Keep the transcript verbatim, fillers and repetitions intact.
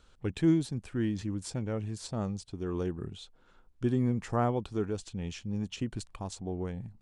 By twos and threes he would send out his sons to their labors, bidding them travel to their destination in the cheapest possible way.